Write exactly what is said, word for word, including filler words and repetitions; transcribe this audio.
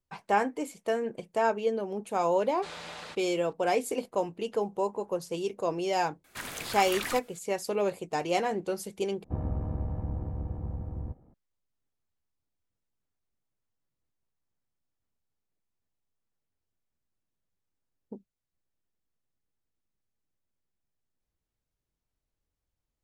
bastante, se están, está viendo mucho ahora, pero por ahí se les complica un poco conseguir comida ya hecha que sea solo vegetariana, entonces tienen que...